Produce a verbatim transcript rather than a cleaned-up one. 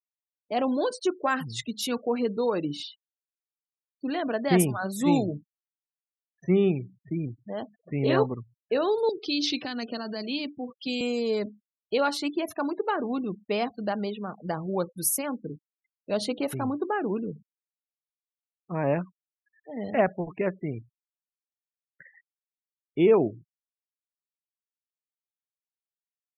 Era um monte de quartos que tinham corredores. Tu lembra dessa? Sim, um azul? Sim, sim. Né? Sim, eu, lembro. Eu não quis ficar naquela dali porque eu achei que ia ficar muito barulho perto da mesma da rua do centro. Eu achei que ia ficar sim. muito barulho. Ah, é? É, é porque assim, eu